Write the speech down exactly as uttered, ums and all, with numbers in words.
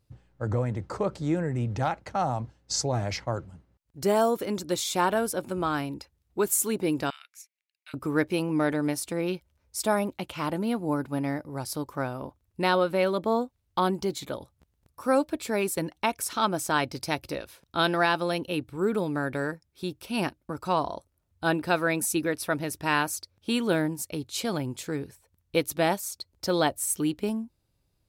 or going to cook unity dot com slash Hartman. Delve into the shadows of the mind with Sleeping Dogs, a gripping murder mystery starring Academy Award winner Russell Crowe. Now available on digital. Crowe portrays an ex-homicide detective unraveling a brutal murder he can't recall. Uncovering secrets from his past, he learns a chilling truth. It's best to let sleeping